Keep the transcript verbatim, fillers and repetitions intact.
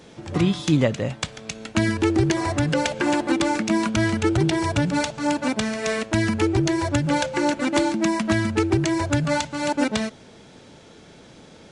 tri hiljade.